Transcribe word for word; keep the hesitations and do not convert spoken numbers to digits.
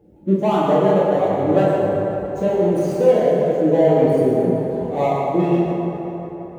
You find they never fight in wrestling. So instead, as we've already seen, uh, we